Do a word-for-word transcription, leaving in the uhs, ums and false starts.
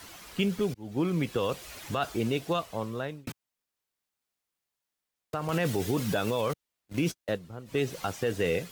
কিন্তু গুগল মিটত বা এনেকুৱা অনলাইন তাৰমানে বহুত ডাঙৰ ডিসএডভান্টেজ আছে যে